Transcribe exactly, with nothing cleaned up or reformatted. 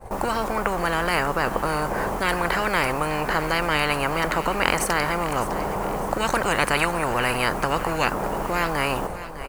กูว่าเขาคงดูมาแล้วแหละว่าแบบเอองานมึงเท่าไหนมึงทำได้ไหมอะไรเงี้ยไม่งั้นเขาก็ไม่แอสไซน์ให้มึงหรอกกูว่าคนอื่นอาจจะยุ่งอยู่อะไรเงี้ยแต่ว่ากูอะว่าไง